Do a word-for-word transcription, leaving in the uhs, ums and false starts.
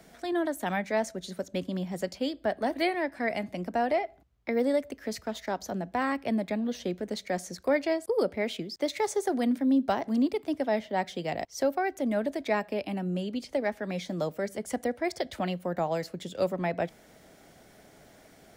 Probably not a summer dress, which is what's making me hesitate, but let's put it in our cart and think about it. I really like the crisscross straps on the back, and the general shape of this dress is gorgeous. Ooh, a pair of shoes. This dress is a win for me, but we need to think if I should actually get it. So far, it's a no to the jacket and a maybe to the Reformation loafers, except they're priced at twenty-four dollars, which is over my budget.